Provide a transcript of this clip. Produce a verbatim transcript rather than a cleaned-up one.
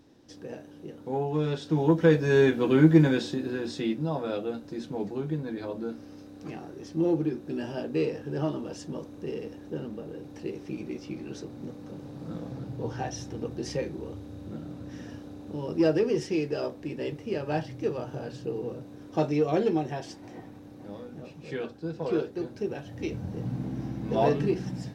Ja. Hvor store pleide brukene ved siden av være, de småbrukene de hadde? Ja, de småbrukene her, det, det har nog vært smått. Det, det er bare tre, fire kyr og sånt noe. Ja. Og hest og noe sau. Ja. Og ja, det vil si det at i den tida verket var her, så hadde jo alle mann hest. Ja, kjørte for verket? Kjørte opp til verket, ja. Det, det var drift.